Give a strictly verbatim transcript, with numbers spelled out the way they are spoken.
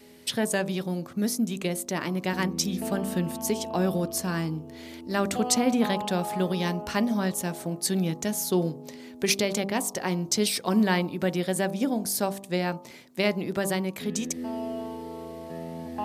Reservierung müssen die Gäste eine Garantie von fünfzig Euro zahlen. Laut Hoteldirektor Florian Pannholzer funktioniert das so. Bestellt der Gast einen Tisch online über die Reservierungssoftware, werden über seine Kredit